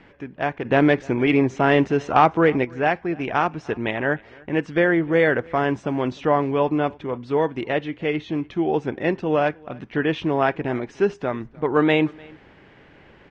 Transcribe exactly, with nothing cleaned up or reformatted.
academics and leading scientists operate in exactly the opposite manner, and it's very rare to find someone strong-willed enough to absorb the education, tools, and intellect of the traditional academic system, but remain